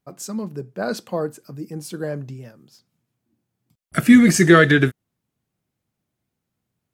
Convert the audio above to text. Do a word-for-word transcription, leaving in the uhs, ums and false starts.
about some of the best parts of the Instagram D Ms. A few weeks ago, I did a